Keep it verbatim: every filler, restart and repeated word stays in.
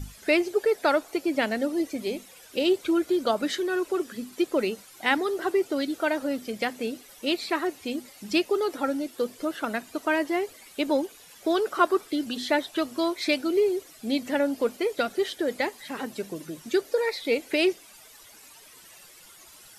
ফেসবুকের তরফ থেকে জানানো হয়েছে যে এই টুলটি গবেষণার উপর ভিত্তি করে এমনভাবে তৈরি করা হয়েছে যাতে এর সাহায্যে যে কোনো ধরনের তথ্য শনাক্ত করা যায় এবং কোন খবরটি বিশ্বাসযোগ্য সেগুলি নির্ধারণ করতে যথেষ্ট এটা সাহায্য করবে। যুক্তরাষ্ট্রের ফেস